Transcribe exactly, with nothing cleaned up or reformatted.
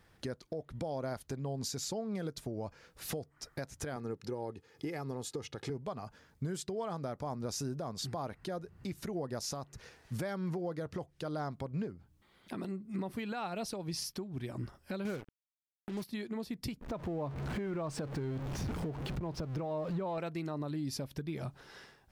och bara efter någon säsong eller två fått ett tränaruppdrag i en av de största klubbarna. Nu står han där på andra sidan, sparkad, ifrågasatt. Vem vågar plocka Lampard nu? Ja, men man får ju lära sig av historien, eller hur? Du måste ju, du måste ju titta på hur det har sett ut och på något sätt dra, göra din analys efter det.